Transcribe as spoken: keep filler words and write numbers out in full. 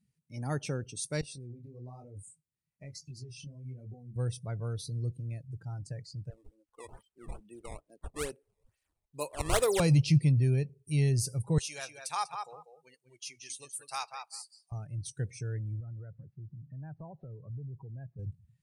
in our church especially, we do a lot of expositional, you know, going verse by verse and looking at the context and things. And of course, we would do that. That's good. But another way that you can do it is, of course, you have the topical, which you just look for topics uh, in Scripture and you run references, and that's also a biblical method.